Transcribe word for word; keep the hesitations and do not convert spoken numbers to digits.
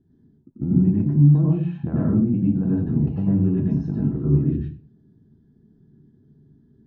Mackintosh narrowly beat Lieutenant Ken Livingston for the lead.